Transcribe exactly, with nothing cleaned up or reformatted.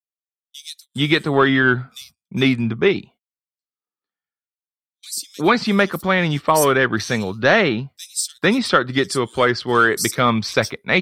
you get to where you're needing to be. Once you make a plan and you follow it every single day, then you start to get to a place where it becomes second nature.